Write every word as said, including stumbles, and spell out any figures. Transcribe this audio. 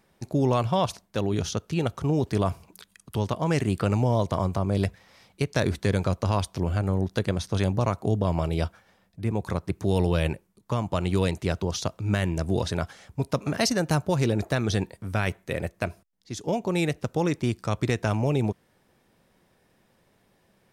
kuullaan haastattelu, jossa Tiina Knuutila tuolta Amerikan maalta antaa meille etäyhteyden kautta haastattelun. Hän on ollut tekemässä tosiaan Barack Obaman ja demokraattipuolueen kampanjointia tuossa männä vuosina. Mutta mä esitän tähän pohjalle nyt tämmöisen väitteen, että siis onko niin, että politiikkaa pidetään monimutkaisena?